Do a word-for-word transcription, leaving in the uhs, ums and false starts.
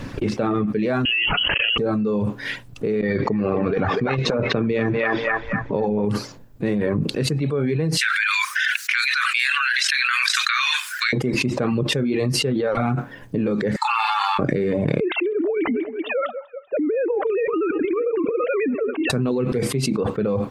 y estaban peleando, tirando eh, como de las mechas también, o eh, ese tipo de violencia. Pero creo que también una lista que no hemos tocado fue que exista mucha violencia ya en lo que es como eh, no golpes físicos, pero